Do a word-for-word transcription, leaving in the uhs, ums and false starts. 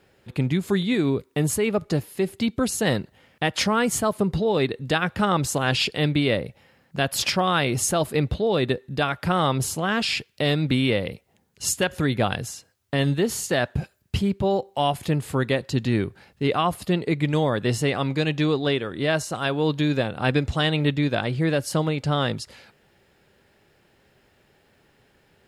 can do for you and save up to fifty percent at tryselfemployed.com slash MBA. That's tryselfemployed.com slash MBA. Step three, guys. And this step, people often forget to do. They often ignore. They say, I'm going to do it later. Yes, I will do that. I've been planning to do that. I hear that so many times.